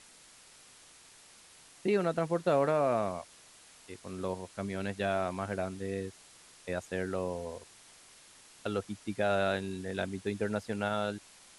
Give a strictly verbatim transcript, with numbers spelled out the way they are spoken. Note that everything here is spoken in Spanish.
Sí, una transportadora eh, con los camiones ya más grandes, eh, hacerlo la logística en el ámbito internacional